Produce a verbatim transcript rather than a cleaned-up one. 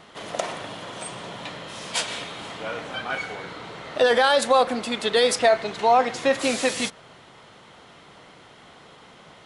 Hey there guys, welcome to today's Captain's Vlog. It's fifteen fifty.